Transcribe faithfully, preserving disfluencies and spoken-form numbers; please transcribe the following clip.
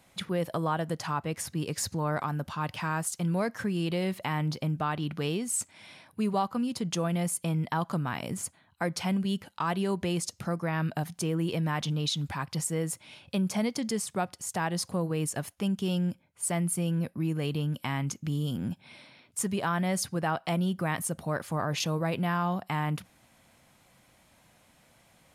with a lot of the topics we explore on the podcast in more creative and embodied ways, we welcome you to join us in Alchemize, our ten-week audio-based program of daily imagination practices intended to disrupt status quo ways of thinking, sensing, relating, and being. To be honest, without any grant support for our show right now, and